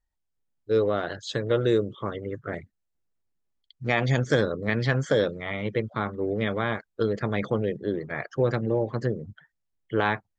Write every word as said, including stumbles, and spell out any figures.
เออว่าฉันก็ลืมพอยนี้ไปงานชั้นเสริมงานชั้นเสริมไงเป็นความรู้ไงว่าเออทำไมคนอื่นๆอ่ะทั่วทั้งโลกเขาถึงรัก